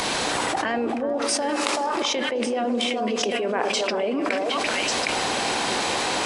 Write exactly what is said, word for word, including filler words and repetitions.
Um, water should be the only thing we give your rat to drink.